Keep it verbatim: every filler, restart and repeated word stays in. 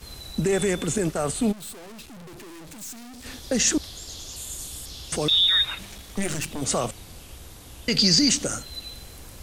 devem apresentar soluções e debater entre si as suas formas irresponsáveis. É que exista